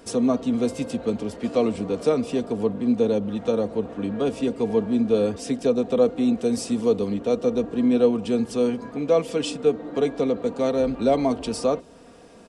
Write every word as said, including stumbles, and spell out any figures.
Semnat investiții pentru Spitalul Județean, fie că vorbim de reabilitarea corpului B, fie că vorbim de secția de terapie intensivă, de unitatea de primire urgență, cum de altfel și de proiectele pe care le-am accesat.